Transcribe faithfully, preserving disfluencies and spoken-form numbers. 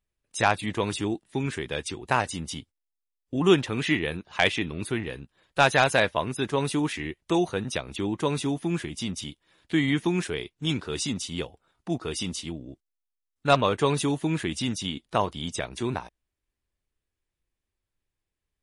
家居装修风水的九大禁忌。无论城市人还是农村人，大家在房子装修时都很讲究装修风水禁忌，对于风水宁可信其有，不可信其无。那么装修风水禁忌到底讲究哪？